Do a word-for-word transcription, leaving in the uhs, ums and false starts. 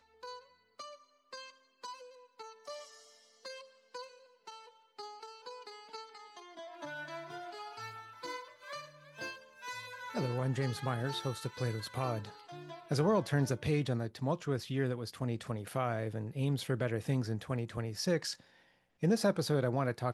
Hello, I'm James Myers, host of Plato's Pod. As the world turns a page on the tumultuous year that was twenty twenty-five and aims for better things in twenty twenty-six, in this episode I want to talk